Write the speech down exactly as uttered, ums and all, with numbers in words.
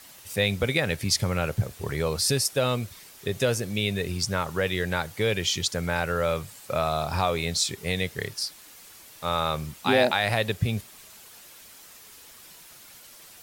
thing. But again, if he's coming out of Pep Guardiola's system, it doesn't mean that he's not ready or not good. It's just a matter of uh, how he in- integrates. Um, yeah. I, I had to ping